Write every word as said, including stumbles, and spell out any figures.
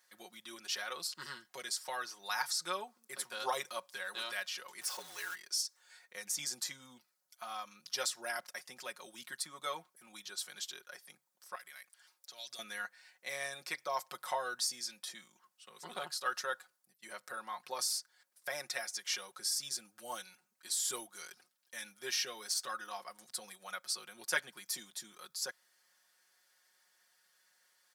what we do in the shadows. Mm-hmm. But as far as laughs go, it's like right up there with yeah. that show. It's hilarious. And season two um, just wrapped, I think, like a week or two ago, and we just finished it, I think, Friday night. So all done there. And kicked off Picard season two. So if you okay. like Star Trek, if you have Paramount Plus, fantastic show, because season one is so good. And this show has started off, it's only one episode, and well, technically two, two, uh, sec-